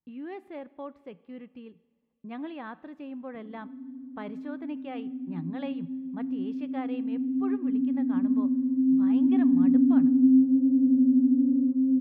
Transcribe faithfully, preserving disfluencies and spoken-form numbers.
U S airport സെക്യൂരിറ്റിയിൽ ഞങ്ങൾ യാത്ര ചെയ്യുമ്പോഴെല്ലാം പരിശോധനയ്ക്കായി ഞങ്ങളെയും മറ്റ് ഏഷ്യക്കാരെയും എപ്പോഴും വിളിക്കുന്ന കാണുമ്പോൾ ഭയങ്കര മടുപ്പാണ്.